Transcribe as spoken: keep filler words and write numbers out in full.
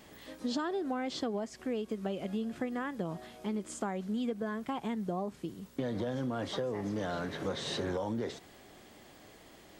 John and Marcia was created by Ading Fernando, and it starred Nida Blanca and Dolphy. Yeah, John and Marcia yeah, was the longest.